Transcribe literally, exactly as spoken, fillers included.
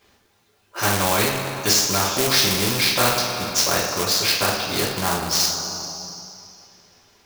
Hanoi ist nach Ho-Chi-Minh-Stadt die zweitgrößte Stadt Vietnams.